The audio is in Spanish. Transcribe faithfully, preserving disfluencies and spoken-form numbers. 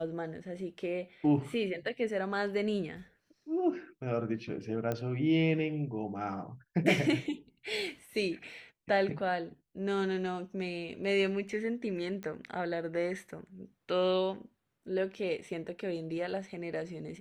las manos, así que Uf, sí, siento que eso era más de niña. uf, mejor dicho, ese brazo bien engomado. Sí, tal cual. No, no, no, me, me dio mucho sentimiento hablar de esto. Todo lo que siento que hoy en día las generaciones